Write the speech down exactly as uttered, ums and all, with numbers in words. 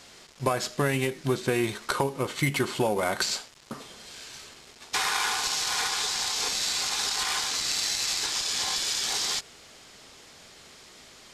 by spraying it with a coat of Future Flowax.